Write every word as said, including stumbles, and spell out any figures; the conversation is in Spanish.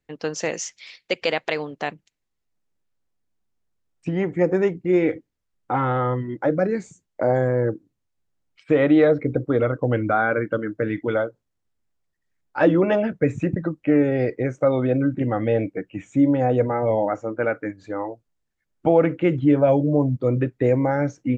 Entonces, te quería preguntar. Sí, fíjate de que am, hay varias eh, series que te pudiera recomendar y también películas. Hay una en específico que he estado viendo últimamente que sí me ha llamado bastante la atención porque lleva un montón de temas